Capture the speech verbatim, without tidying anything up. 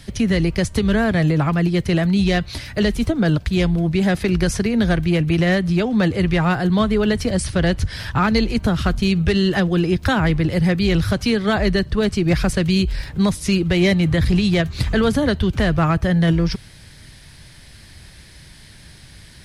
ذلك استمرارا للعملية الأمنية التي تم القيام بها في القصرين غربي البلاد يوم الأربعاء الماضي، والتي أسفرت عن الإطاحة بال أو الإيقاع بالإرهابي الخطير رائد التواتي بحسب نص بيان الداخلية. الوزارة تابعت أن اللجوء